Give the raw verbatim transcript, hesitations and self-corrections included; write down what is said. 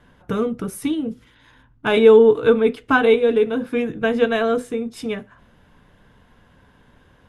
tanto assim. Aí eu, eu meio que parei, olhei na, na janela assim, tinha